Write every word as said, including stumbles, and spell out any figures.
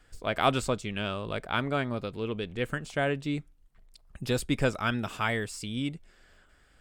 like, I'll just let you know, like, I'm going with a little bit different strategy just because I'm the higher seed.